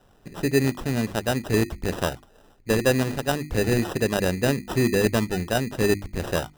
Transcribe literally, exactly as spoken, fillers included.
시드니 총영사단 제일 투표소, 내단 영사단 대회의 실행하려는 주 내단 분단 제일 투표소.